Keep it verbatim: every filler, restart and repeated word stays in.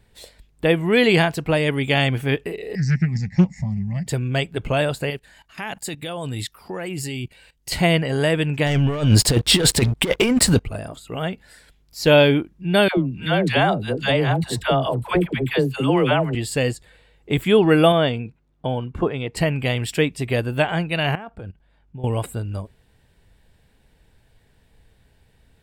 They've really had to play every game if it, as if it was a cup final, right? To make the playoffs. They had to go on these crazy ten, eleven game runs to just to get into the playoffs, right? So no, no doubt that they have to start off quicker, because the law of averages says if you're relying on putting a ten game streak together, that ain't going to happen more often than not.